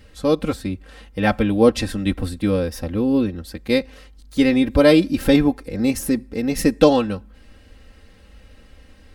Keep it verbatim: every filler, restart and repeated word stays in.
nosotros y el Apple Watch es un dispositivo de salud y no sé qué. Quieren ir por ahí y Facebook en ese, en ese tono.